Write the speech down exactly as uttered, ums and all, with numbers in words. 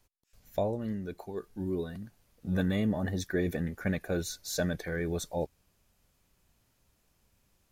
Following the court ruling, the name on his grave in Krynica's cemetery was altered.